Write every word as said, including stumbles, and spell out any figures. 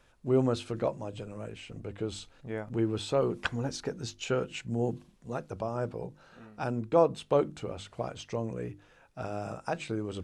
we almost forgot my generation because yeah. we were so, come on, let's get this church more like the Bible. Mm. And God spoke to us quite strongly. Uh, actually, there was a